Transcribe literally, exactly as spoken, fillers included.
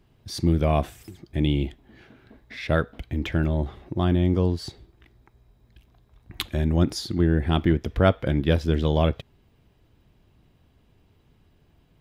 smooth off any sharp internal line angles. And once we're happy with the prep, and yes, there's a lot of